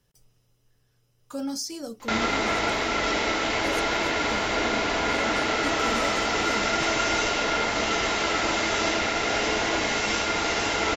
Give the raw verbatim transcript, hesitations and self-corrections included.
Conocido como